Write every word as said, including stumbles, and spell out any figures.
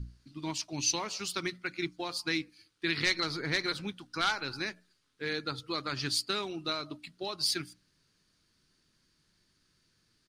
do nosso consórcio, justamente para que ele possa daí ter regras, regras muito claras, né, é, da, da gestão, da, do que pode ser